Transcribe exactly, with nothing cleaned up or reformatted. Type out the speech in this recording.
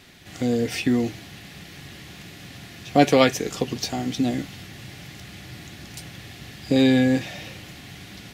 uh, fuel. So I had to light it a couple of times now. Uh,